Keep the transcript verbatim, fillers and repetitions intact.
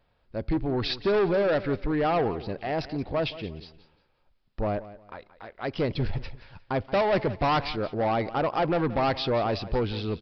that people were still there after three hours and asking questions. But I, I, I can't do it. I felt like a boxer. Well, I, I don't, I've never boxed, so I suppose this is a